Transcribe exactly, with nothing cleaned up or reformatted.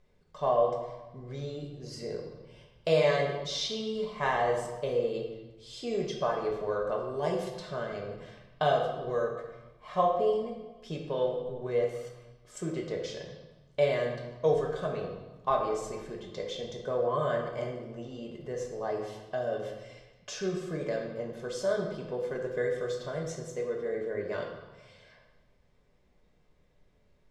called Resume. And she has a huge body of work, a lifetime of work helping people with food addiction and overcoming, obviously, food addiction to go on and lead this life of true freedom, and for some people, for the very first time since they were very, very young.